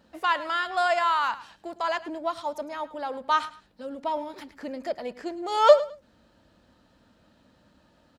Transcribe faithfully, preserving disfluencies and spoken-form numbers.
ฝันมากเลยอ่ะกูตอนแรกกูนึกว่าเขาจะไม่เอากูแล้วรู้ปะแล้วรู้ป่ะว่าคืนนั้นเกิดอะไรขึ้นมึง